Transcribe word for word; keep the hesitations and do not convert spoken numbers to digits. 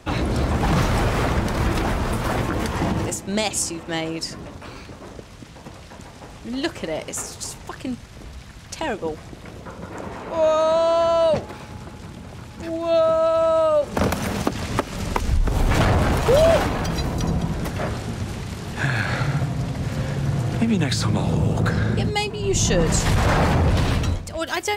This mess you've made. Look at it. It's just fucking terrible. Whoa! Whoa! Woo! Maybe next time I'll walk. Yeah, maybe you should. Or I don't